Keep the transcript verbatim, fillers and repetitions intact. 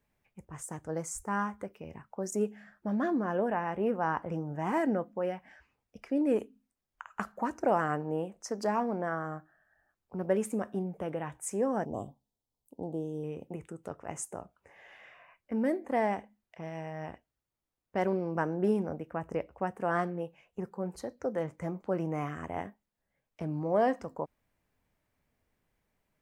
È passato l'estate che era così, ma mamma allora arriva l'inverno poi è... e quindi a quattro anni c'è già una, una bellissima integrazione di, di tutto questo. E mentre eh, per un bambino di quattro anni il concetto del tempo lineare è molto complesso,